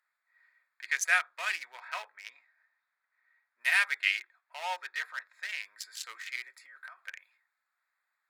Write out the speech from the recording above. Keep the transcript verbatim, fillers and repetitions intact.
Because that buddy will help me navigate all the different things associated to your company.